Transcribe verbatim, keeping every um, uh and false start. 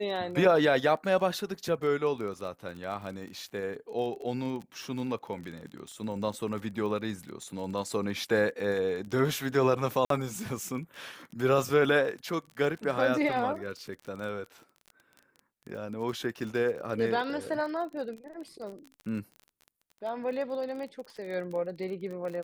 Bir Yani. ya ya yapmaya başladıkça böyle oluyor zaten ya. Hani işte o onu şununla kombine ediyorsun. Ondan sonra videoları izliyorsun. Ondan sonra işte e, dövüş videolarını falan izliyorsun. Biraz böyle çok garip bir Hadi hayatım var ya. gerçekten. Evet. Yani o şekilde hani Ya ben e, mesela ne yapıyordum biliyor musun? hı, Ben voleybol oynamayı çok seviyorum bu arada. Deli gibi voleybol